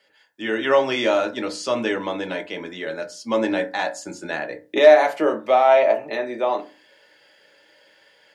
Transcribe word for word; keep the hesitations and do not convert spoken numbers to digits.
Your your only uh, you know Sunday or Monday night game of the year, and that's Monday night at Cincinnati. Yeah, after a bye at Andy Dalton.